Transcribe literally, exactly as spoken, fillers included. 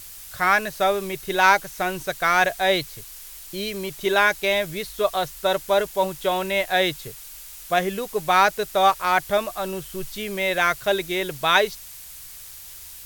खानसभ मिथिलाक संस्कार अछि, ई मिथिलाकेँ विश्व स्तर पर पहुँचओने अछि। पहिलुक बात तऽ आठम अनुसूचीमे राखल गेल बाइस